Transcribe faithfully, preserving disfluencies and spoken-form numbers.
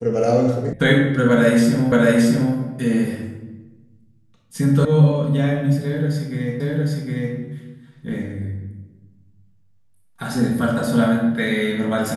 ¿Preparado, Benjamín? Estoy preparadísimo, preparadísimo. Eh, siento algo ya en mi cerebro, así que, cerebro, así que eh, hace falta solamente verbalizar.